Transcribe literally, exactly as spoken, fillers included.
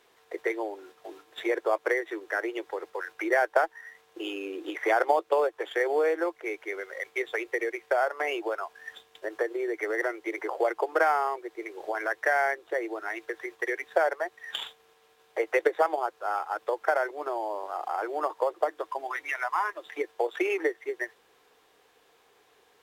que tengo un, un cierto aprecio, un cariño por, por el pirata, y, y se armó todo este revuelo que, que empiezo a interiorizarme, y bueno, entendí de que Belgrano tiene que jugar con Brown, que tiene que jugar en la cancha, y bueno, ahí empecé a interiorizarme. Este, empezamos a, a, a tocar algunos, a, algunos contactos, cómo venía la mano, si es posible, si es necesario.